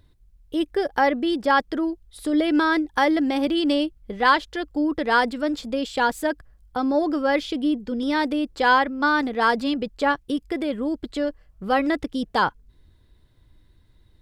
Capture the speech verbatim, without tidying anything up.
इक अरबी जातरू, सुलेमान अल महरी ने राश्ट्रकूट राजवंश दे शासक अमोघवर्ष गी दुनिया दे चार म्हान राजें बिच्चा इक दे रूप च वर्णत कीता।